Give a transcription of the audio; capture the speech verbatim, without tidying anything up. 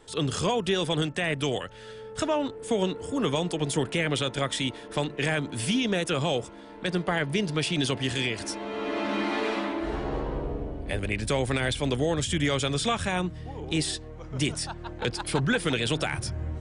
een groot deel van hun tijd door. Gewoon voor een groene wand op een soort kermisattractie van ruim vier meter hoog, met een paar windmachines op je gericht. En wanneer de tovenaars van de Warner Studios aan de slag gaan, is dit het verbluffende resultaat.